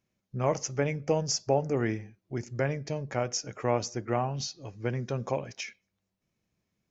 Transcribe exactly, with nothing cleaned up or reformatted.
North Bennington's boundary with Bennington cuts across the grounds of Bennington College.